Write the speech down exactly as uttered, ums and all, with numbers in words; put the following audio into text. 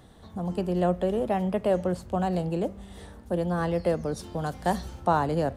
നമുക്കിതിലോട്ടൊരു രണ്ട് table spoon അല്ലെങ്കിൽ ഒരു നാല് ടേബിൾ സ്പൂണൊക്കെ പാല് ചേർത്ത്